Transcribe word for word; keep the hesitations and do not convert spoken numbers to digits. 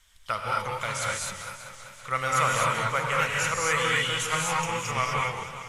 있다고 평가했습니다. 그러면서 양국 관계는 서로의 이익을 상호 존중하고